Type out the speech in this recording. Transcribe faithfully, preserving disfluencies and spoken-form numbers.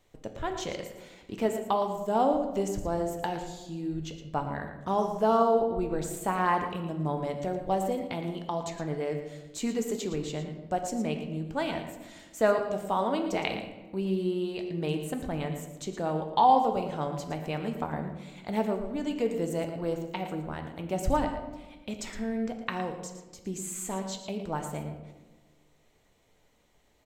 the punches. Because although this was a huge bummer, although we were sad in the moment, there wasn't any alternative to the situation but to make new plans. So the following day, we made some plans to go all the way home to my family farm and have a really good visit with everyone. And guess what? It turned out to be such a blessing.